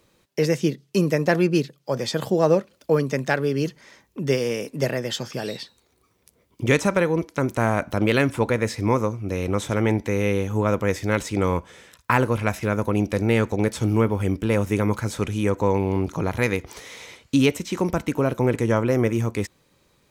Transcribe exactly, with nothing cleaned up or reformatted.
Es decir, intentar vivir o de ser jugador o intentar vivir de, de redes sociales. Yo esta pregunta también la enfoqué de ese modo, de no solamente jugador profesional, sino algo relacionado con internet o con estos nuevos empleos, digamos, que han surgido con, con las redes. Y este chico en particular con el que yo hablé me dijo que